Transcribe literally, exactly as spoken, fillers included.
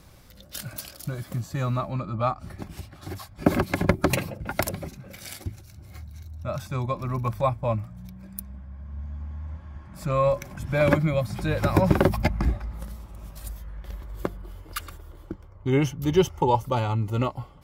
I don't know if you can see on that one at the back, that's still got the rubber flap on. So just bear with me whilst I take that off. They just, they just pull off by hand, they're not